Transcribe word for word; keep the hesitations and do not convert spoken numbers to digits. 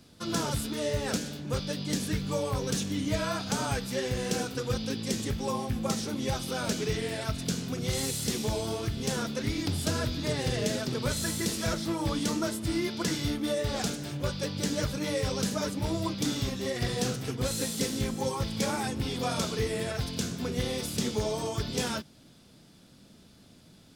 На свет в этот день с иголочки я одет, в этот день теплом вашим я согрет. Мне сегодня тридцать лет, в этот день скажу юности привет. В этот день я зрелость возьму билет, в этот день ни водка, ни во вред. Мне сегодня